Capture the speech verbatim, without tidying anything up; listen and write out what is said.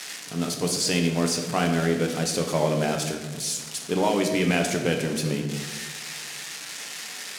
I'm not supposed to say anymore it's a primary, but I still call it a master. It's, it'll always be a master bedroom to me.